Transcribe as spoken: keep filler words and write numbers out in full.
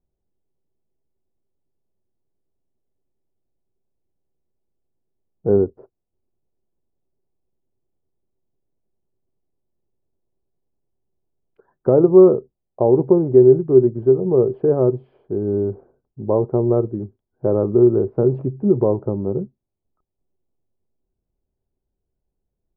Evet. Galiba Avrupa'nın geneli böyle güzel ama şey hariç e, Balkanlar diyeyim. Herhalde öyle. Sen hiç gittin mi Balkanlara?